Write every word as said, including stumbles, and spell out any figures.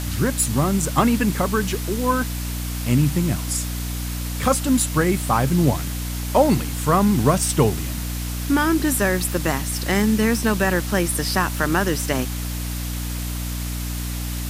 drips, runs, uneven coverage, or anything else. Custom Spray five in one. Only from Rust-Oleum. Mom deserves the best, and there's no better place to shop for Mother's Day